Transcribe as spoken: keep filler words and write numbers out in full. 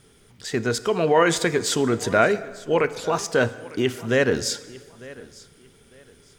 See, this got my Warriors ticket sorted today. What a cluster if that is.